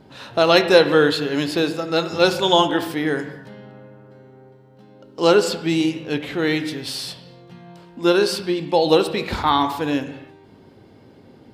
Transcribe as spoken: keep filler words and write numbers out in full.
I like that verse. I mean, it says, let us no longer fear. Let us be courageous. Let us be bold. Let us be confident.